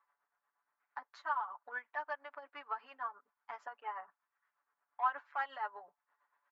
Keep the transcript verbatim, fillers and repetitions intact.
अच्छा, उल्टा करने पर भी वही नाम, ऐसा क्या है? और फल है वो?